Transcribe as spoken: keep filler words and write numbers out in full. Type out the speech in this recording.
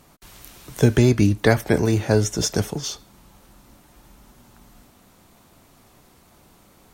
The baby definitely has the sniffles.